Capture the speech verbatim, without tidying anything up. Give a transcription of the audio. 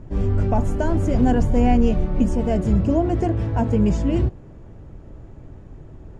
К подстанции на расстоянии пятьдесят один километр от Эмишли